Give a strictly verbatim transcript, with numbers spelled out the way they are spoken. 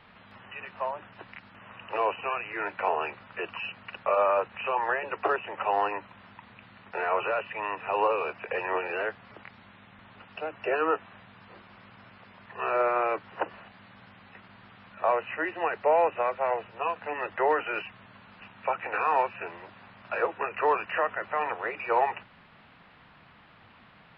Unit calling? No, it's not a unit calling. It's uh, some random person calling, and I was asking hello if anyone is there. God damn it. Uh, I was freezing my balls off. I was knocking on the doors of this fucking house, and I opened the door of the truck. I found the radio.